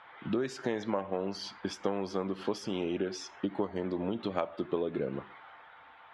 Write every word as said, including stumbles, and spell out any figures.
Dois cães marrons estão usando focinheiras e correndo muito rápido pela grama.